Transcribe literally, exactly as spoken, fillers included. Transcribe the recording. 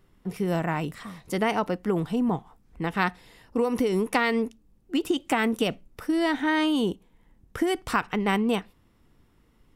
มันคืออะไรจะได้เอาไปปรุงให้เหมาะนะคะรวมถึงการวิธีการเก็บเพื่อให้พืชผักอันนั้นเนี่ย